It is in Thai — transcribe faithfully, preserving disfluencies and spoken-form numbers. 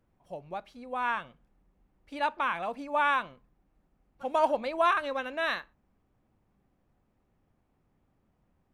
ผมว่าพี่ว่างพี่รับปากแล้วพี่ว่างผมบอกผมไม่ว่างไงวันนั้นน่ะ